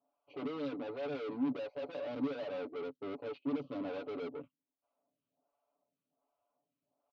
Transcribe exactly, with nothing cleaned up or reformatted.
شروع انتظار علمی در سطح عالی قرار گرفته و تشکیل خانواده داده.